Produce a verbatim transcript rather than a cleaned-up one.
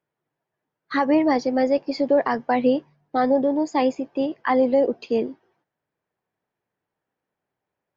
হাবিৰ মাজে মাজে কিছুদূৰ আগবাঢ়ি মানুহ-দুনুহ চাই-চিতি আলিলৈ উঠিল।